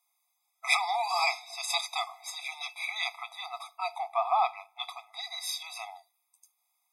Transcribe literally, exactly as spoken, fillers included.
Je mourrai, c'est certain, si je ne puis applaudir notre incomparable, notre délicieux ami.